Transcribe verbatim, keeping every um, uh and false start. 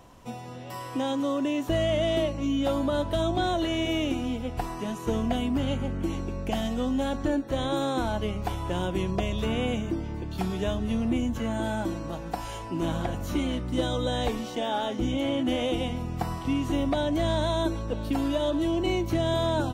Ngô đi dễ yêu mà cao mà li ya sông này mẹ càng ngô ngát thân ta để ta bị mê lê phiêu dòng như nên cha mà ngà chip giao lại xa yên nè đi dễ mà nhá phiêu dòng như nên cha